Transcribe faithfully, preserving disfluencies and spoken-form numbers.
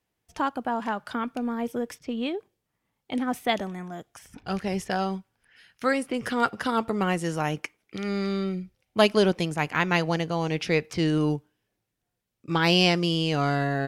Let's talk about how compromise looks to you and how settling looks. Okay, so for instance, com- compromise is like, mm, like little things like I might want to go on a trip to Miami or